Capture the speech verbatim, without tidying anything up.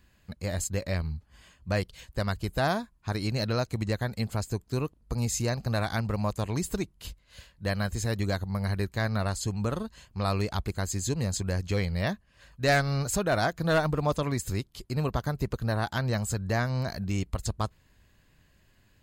ya S D M. Baik, tema kita hari ini adalah kebijakan infrastruktur pengisian kendaraan bermotor listrik. Dan nanti saya juga akan menghadirkan narasumber melalui aplikasi Zoom yang sudah join ya. Dan saudara, kendaraan bermotor listrik ini merupakan tipe kendaraan yang sedang dipercepat